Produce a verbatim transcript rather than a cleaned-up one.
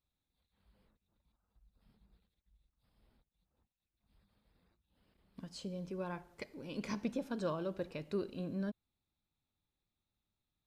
Accidenti, guarda, ca- incapiti a fagiolo perché tu in- non